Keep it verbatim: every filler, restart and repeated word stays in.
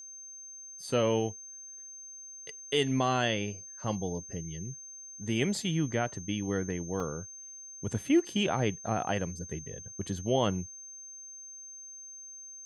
So, in my humble opinion, the M C U got to be where they were with a few key I- uh, items that they did, which is one,